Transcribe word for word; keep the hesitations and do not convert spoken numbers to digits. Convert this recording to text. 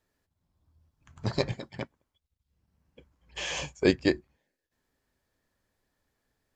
¿Sabes qué?